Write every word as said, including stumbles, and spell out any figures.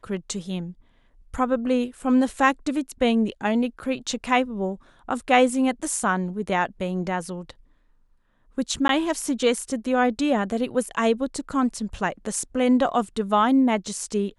sacred to him, probably from the fact of its being the only creature capable of gazing at the sun without being dazzled, which may have suggested the idea that it was able to contemplate the splendour of divine majesty